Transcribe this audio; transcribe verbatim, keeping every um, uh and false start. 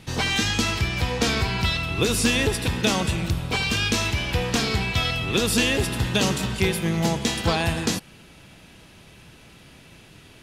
Little sister, don't you, little sister, don't you kiss me once or twice.